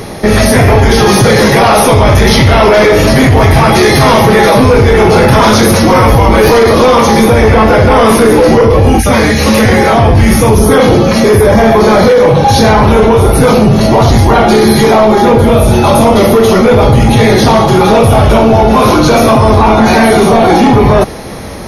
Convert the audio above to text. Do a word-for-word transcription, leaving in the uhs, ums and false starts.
No disrespect to God, so my dick she out at it. Big boy confident, confident, a hood nigga with a conscience. Where I'm from, they break the lunch, you just ain't got that nonsense. With the boots on it, can it all be so simple? Is it heaven or hell? Shaolin was a temple. While she's rapping, niggas get out with no guts. I'm talking French vanilla, pecan chocolate. The looks I don't want much, just to unlock the angles of the universe.